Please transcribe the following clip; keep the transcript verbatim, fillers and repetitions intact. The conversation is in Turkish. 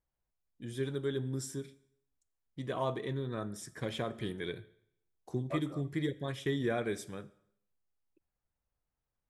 Üzerine böyle mısır. Bir de abi en önemlisi kaşar peyniri. Kumpiri Aga. kumpir yapan şey ya resmen.